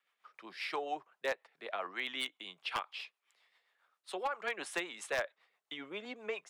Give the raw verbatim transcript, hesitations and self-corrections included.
to show that they are really in charge. So what I'm trying to say is that it really makes